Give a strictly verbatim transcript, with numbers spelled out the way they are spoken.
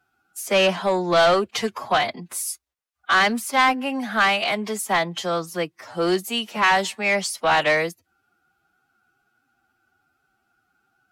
Say hello to Quince. I'm snagging high-end essentials like cozy cashmere sweaters,